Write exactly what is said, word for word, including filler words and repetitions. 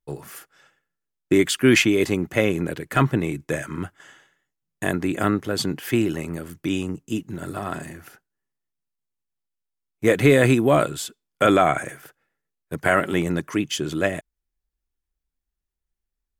Oof. The excruciating pain that accompanied them, and the unpleasant feeling of being eaten alive. Yet here he was, alive, apparently in the creature's lair.